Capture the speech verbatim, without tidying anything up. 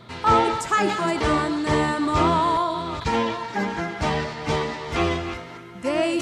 Oh, typhoid on them all. They